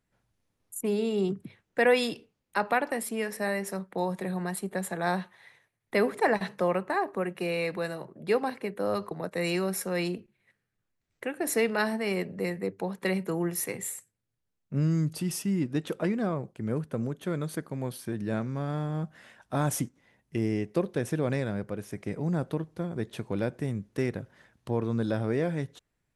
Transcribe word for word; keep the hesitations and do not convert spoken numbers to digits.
Sí, pero y aparte así, o sea, de esos postres o masitas saladas, ¿te gustan las tortas? Porque, bueno, yo más que todo, como te digo, soy, creo que soy más de, de, de postres dulces. Mm, sí, sí. De hecho, hay una que me gusta mucho, no sé cómo se llama. Ah, sí. eh, torta de selva negra, me parece que. Una torta de chocolate entera. Por donde las veas es